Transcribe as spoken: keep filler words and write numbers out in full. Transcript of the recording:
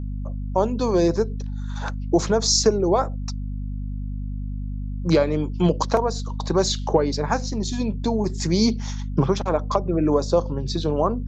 underrated وفي نفس الوقت يعني مقتبس اقتباس كويس. انا حاسس ان سيزون اتنين و تلاتة ما كانوش على قدر الوثائق من سيزون واحد،